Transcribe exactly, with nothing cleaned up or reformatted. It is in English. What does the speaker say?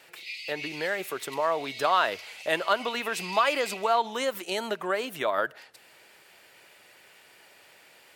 and be merry, for tomorrow we die. And unbelievers might as well live in the graveyard.